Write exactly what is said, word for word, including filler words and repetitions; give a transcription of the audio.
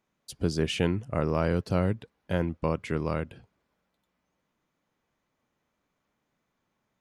position are Lyotard and Baudrillard.